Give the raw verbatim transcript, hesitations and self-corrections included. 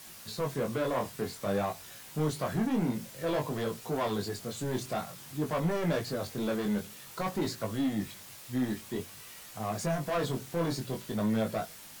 Sofia Beloffista ja muista hyvin elokuvallisista syistä jopa meemeiksi asti levinnyt Katiska Vyyhti. Sehän paisui poliisitutkinnan myötä